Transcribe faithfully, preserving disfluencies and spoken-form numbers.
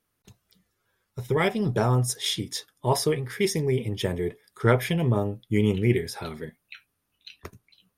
A thriving balance sheet also increasingly engendered corruption among union leaders, however.